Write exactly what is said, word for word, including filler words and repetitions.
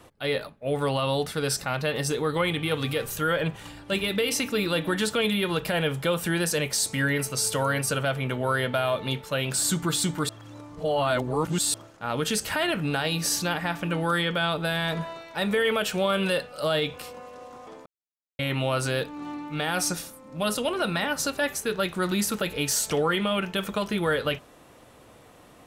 I get over leveled for this content is that we're going to be able to get through it, and like it basically like we're just going to be able to kind of go through this and experience the story instead of having to worry about me playing super super uh, which is kind of nice not having to worry about that. I'm very much one that like game was it Mass Effect, was it one of the Mass Effects that like released with like a story mode of difficulty where it like